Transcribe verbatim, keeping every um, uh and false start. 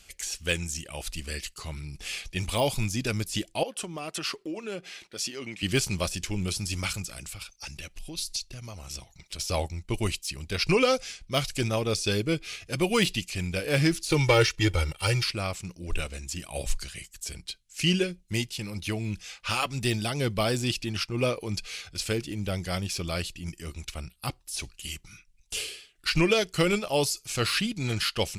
wenn sie auf die Welt kommen. Den brauchen sie, damit sie automatisch, ohne dass sie irgendwie wissen, was sie tun müssen, sie machen es einfach an der Brust der Mama saugen. Das Saugen beruhigt sie. Und der Schnuller macht genau dasselbe. Er beruhigt die Kinder. Er hilft zum Beispiel beim Einschlafen oder wenn sie aufgeregt sind. Viele Mädchen und Jungen haben den lange bei sich, den Schnuller, und es fällt ihnen dann gar nicht so leicht, ihn irgendwann abzugeben. Schnuller können aus verschiedenen Stoffen